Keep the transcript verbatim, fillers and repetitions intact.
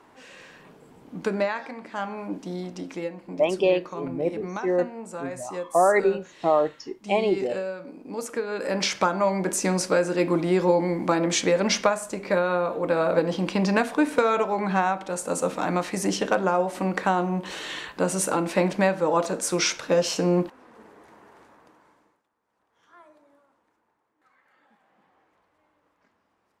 bemerken kann, die die Klienten, die zu mir kommen, eben machen, sei es jetzt äh, die äh, Muskelentspannung bzw. Regulierung bei einem schweren Spastiker oder wenn ich ein Kind in der Frühförderung habe, dass das auf einmal viel sicherer laufen kann, dass es anfängt, mehr Worte zu sprechen.